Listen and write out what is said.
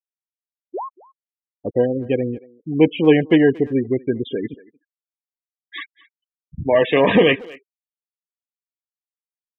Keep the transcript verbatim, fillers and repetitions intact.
Apparently getting literally and figuratively whipped into shape. Marshall, like,